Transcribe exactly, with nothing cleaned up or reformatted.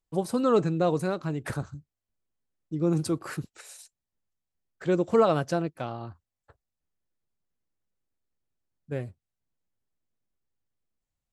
법 손으로 된다고 생각하니까 이거는 조금 그래도 콜라가 낫지 않을까. 네.